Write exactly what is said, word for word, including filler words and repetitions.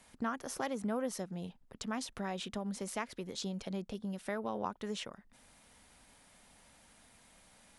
Not the slightest notice of me, but to my surprise she told Missus Saxby that she intended taking a farewell walk to the shore.